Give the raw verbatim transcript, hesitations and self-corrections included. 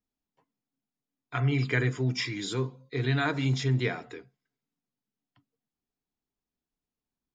Amilcare fu ucciso e le navi incendiate.